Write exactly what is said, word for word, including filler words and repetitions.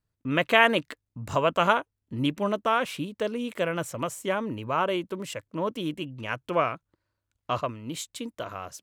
Mechanic भवतः निपुणता शीतलीकरणसमस्यां निवारयितुं शक्नोति इति ज्ञात्वा अहं निश्चिन्तः अस्मि।